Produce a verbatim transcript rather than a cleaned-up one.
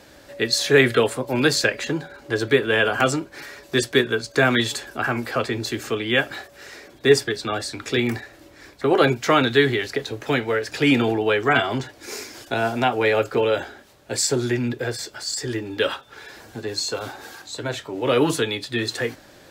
It's shaved off on this section. There's a bit there that hasn't. This bit that's damaged I haven't cut into fully yet. This bit's nice and clean. So what I'm trying to do here is get to a point where it's clean all the way round, uh, and that way I've got a, a, cylinder, a, a cylinder that is uh, symmetrical. What I also need to do is take